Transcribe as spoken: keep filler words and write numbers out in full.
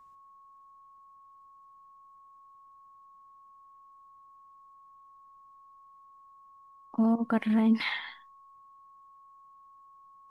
Oh, keren.